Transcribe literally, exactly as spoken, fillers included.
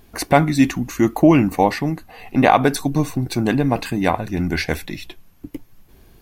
Max-Planck-Institut für Kohlenforschung in der Arbeitsgruppe Funktionelle Materialien beschäftigt.